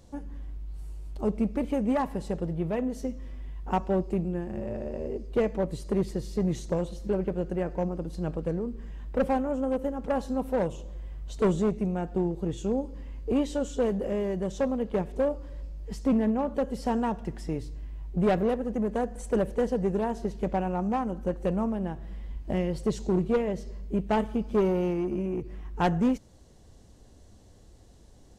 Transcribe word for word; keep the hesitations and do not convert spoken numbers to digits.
ότι υπήρχε διάθεση από την κυβέρνηση από την, και από τις τρεις συνιστώσεις, δηλαδή και από τα τρία κόμματα που τις συναποτελούν, προφανώς να δοθεί ένα πράσινο φως στο ζήτημα του Χρυσού, ίσως εντασσόμενο και αυτό στην ενότητα της ανάπτυξης. Διαβλέπετε ότι μετά τις τελευταίες αντιδράσεις, και επαναλαμβάνω τα εκτενόμενα ε, στις σκουριές, υπάρχει και η αντίστοιχη